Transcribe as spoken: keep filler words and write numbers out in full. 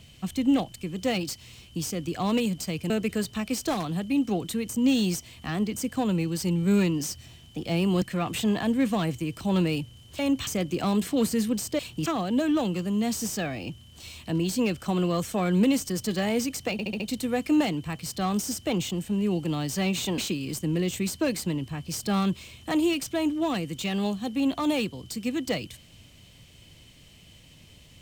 did not give a date. He said the army had taken over because Pakistan had been brought to its knees and its economy was in ruins. The aim was corruption and revive the economy. He said the armed forces would stay in power no longer than necessary. A meeting of Commonwealth foreign ministers today is expected to recommend Pakistan's suspension from the organisation. She is the military spokesman in Pakistan, and he explained why the general had been unable to give a date.